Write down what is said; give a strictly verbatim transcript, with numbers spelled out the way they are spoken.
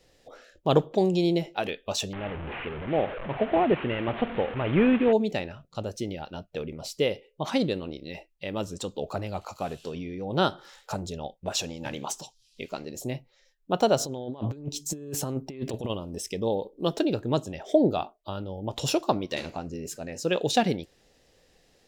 まあ、六本木にね、ある場所になるんですけれども、まあ、ここはですね、まあ、ちょっと、まあ、有料みたいな形にはなっておりまして、まあ、入るのにね、えー、まずちょっとお金がかかるというような感じの場所になりますという感じですね。まあ、ただその、まあ、文吉さんっていうところなんですけど、まあ、とにかくまずね、本が、あの、まあ、図書館みたいな感じですかね。それをおしゃれに